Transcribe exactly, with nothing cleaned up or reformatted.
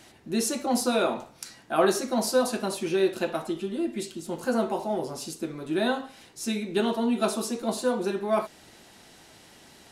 Des séquenceurs. Alors les séquenceurs, c'est un sujet très particulier puisqu'ils sont très importants dans un système modulaire. C'est bien entendu grâce aux séquenceurs que vous allez pouvoir